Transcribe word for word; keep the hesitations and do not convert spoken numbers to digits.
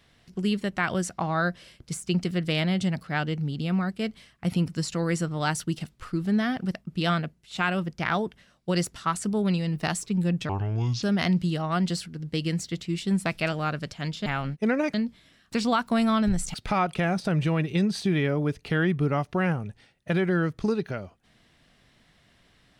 I believe that that was our distinctive advantage in a crowded media market. I think the stories of the last week have proven that with beyond a shadow of a doubt what is possible when you invest in good journalism and beyond just sort of the big institutions that get a lot of attention. Internet. And there's a lot going on in this t- podcast. I'm joined in studio with Carrie Budoff Brown, editor of Politico.